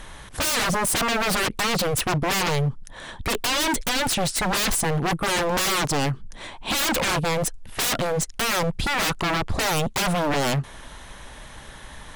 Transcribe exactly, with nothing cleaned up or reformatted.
Fires in summer resort agents were blooming. The errand answers to Watson were growing milder. Hand organs, fountains, and pinochle were playing everywhere.